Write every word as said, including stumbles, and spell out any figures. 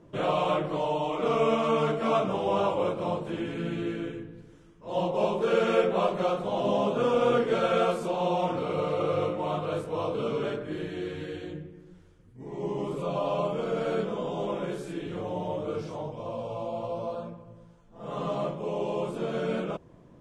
Car quand le canon a retenti, emporté par quatre ans de guerre sans le moindre espoir de répit, vous avez dans les sillons de Champagne imposé la